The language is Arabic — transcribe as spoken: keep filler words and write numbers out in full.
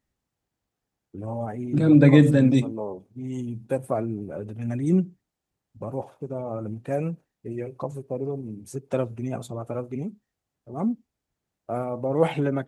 اللي هو ايه جامدة القفز جدا دي. المسلات دي بترفع الادرينالين. بروح كده لمكان، هي القفز تقريبا ستة آلاف جنيه او سبعة آلاف جنيه. تمام. آه بروح لمكان